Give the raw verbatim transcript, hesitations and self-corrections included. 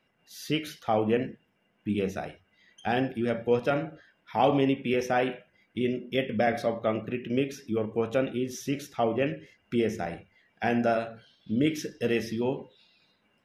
six thousand P S I. And you have question how many P S I in eight bags of concrete mix. Your question is six thousand P S I, and the mix ratio